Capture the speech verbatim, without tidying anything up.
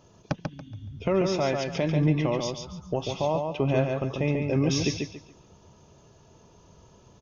Pherecydes' Phenmicos was thought to have contained a mystic